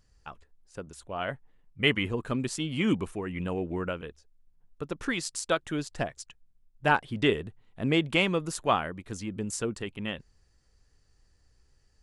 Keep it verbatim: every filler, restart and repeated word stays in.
"Out," said the squire. "Maybe he'll come to see you before you know a word of it." But the priest stuck to his text. That he did, and made game of the squire because he had been so taken in.